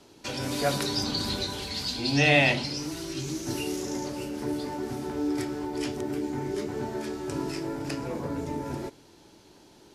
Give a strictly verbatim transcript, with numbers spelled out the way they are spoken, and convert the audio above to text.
있네.